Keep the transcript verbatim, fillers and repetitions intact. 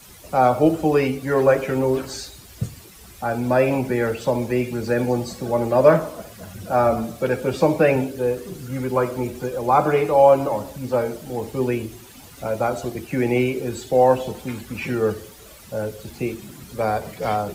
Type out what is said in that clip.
Uh, hopefully your lecture notes and mine bear some vague resemblance to one another. Um, but if there's something that you would like me to elaborate on or tease out more fully, uh, that's what the Q and A is for, so please be sure uh, to take that uh,